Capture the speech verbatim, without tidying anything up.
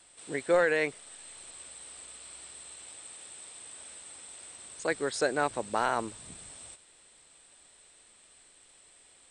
Recording. It's like we're setting off a bomb.